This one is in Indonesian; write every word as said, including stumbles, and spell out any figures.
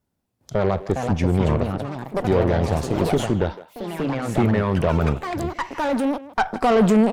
relatif junior di organisasi itu sudah female dominant. Kalau junior, kalau junior